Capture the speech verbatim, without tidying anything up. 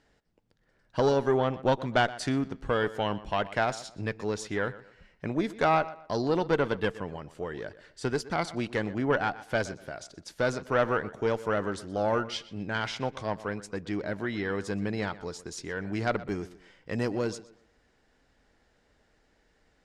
Hello everyone, welcome back to the Prairie Farm Podcast. Nicholas here, and we've got a little bit of a different one for you. So this past weekend we were at Pheasant Fest. It's Pheasant Forever and Quail Forever's large national conference they do every year. It was in Minneapolis this year, and we had a booth, and it was